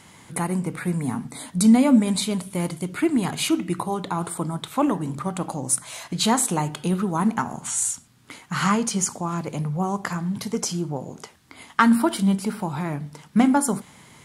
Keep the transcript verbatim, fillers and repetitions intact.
Regarding the Premier, Dineo mentioned that the Premier should be called out for not following protocols, just like everyone else. Hi T Squad and welcome to the T World. Unfortunately for her, members of